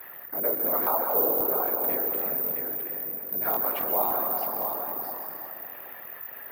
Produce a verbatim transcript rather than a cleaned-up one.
I don't know how old I appear to him, and how much wise.